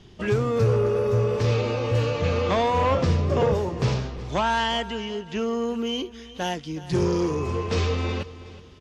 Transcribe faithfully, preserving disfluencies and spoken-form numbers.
Blue, oh, oh, why do you do me like you do?